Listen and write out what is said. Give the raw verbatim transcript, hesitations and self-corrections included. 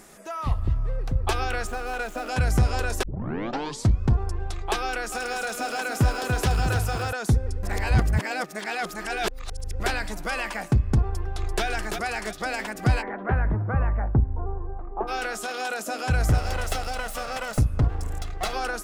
Agarras, agarras, agarras, agarras. Agarras, agarras, agarras, agarras, agarras, agarras. Sakalaf, sakalaf, sakalaf, sakalaf. Balakat, balakat. Balakat, balakat, balakat, balakat, balakat, balakat. Agarras, agarras, agarras, agarras, agarras, agarras. Agarras.